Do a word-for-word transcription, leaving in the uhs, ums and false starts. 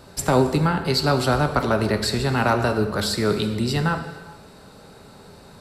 Aquesta última és la usada per la Direcció General d'Educació Indígena